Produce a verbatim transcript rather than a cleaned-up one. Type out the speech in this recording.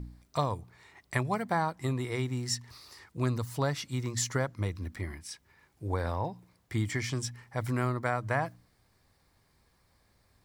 Oh, and what about in the eighties when the flesh-eating strep made an appearance? Well, pediatricians have known about that